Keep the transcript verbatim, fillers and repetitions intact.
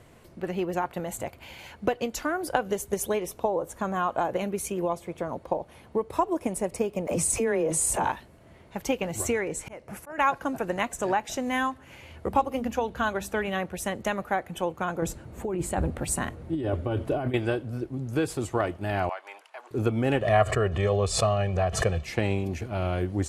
but he was optimistic. But in terms of this this latest poll that's come out, uh, the N B C Wall Street Journal poll, Republicans have taken a serious uh, have taken a serious hit. Preferred outcome for the next election now. Republican-controlled Congress, thirty-nine percent. Democrat-controlled Congress, forty-seven percent. Yeah, but, I mean, the, the, this is right now. I mean, the minute after a deal is signed, that's going to change. Uh, we